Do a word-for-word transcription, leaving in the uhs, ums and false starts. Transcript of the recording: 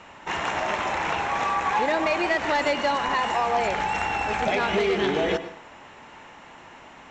You know, maybe that's why they don't have all eight. This is not big enough.